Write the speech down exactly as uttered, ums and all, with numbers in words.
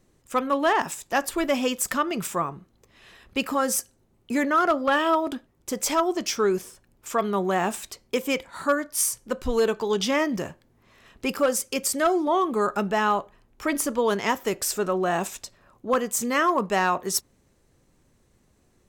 from the left. That's where the hate's coming from. Because you're not allowed to tell the truth from the left if it hurts the political agenda. Because it's no longer about principle and ethics for the left. What it's now about is